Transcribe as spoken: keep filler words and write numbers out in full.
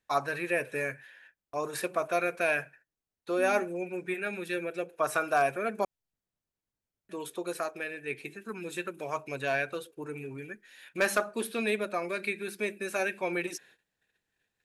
Father ही रहते हैं और उसे पता रहता है। तो यार वो मूवी ना मुझे मतलब पसंद आया था ना, दोस्तों के साथ मैंने देखी थी तो मुझे तो बहुत मजा आया था उस पूरे मूवी में। मैं सब कुछ तो नहीं बताऊंगा क्योंकि उसमें इतने सारे कॉमेडी